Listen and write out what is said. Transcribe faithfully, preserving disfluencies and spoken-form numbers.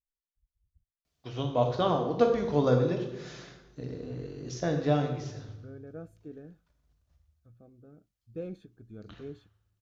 Uzun baksana, o da büyük olabilir. Ee, sence hangisi? Böyle rastgele kafamda D şıkkı diyorum. D şıkkı.